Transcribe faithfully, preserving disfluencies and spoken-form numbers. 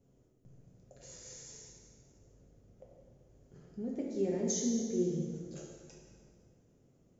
Мы такие раньше не пели.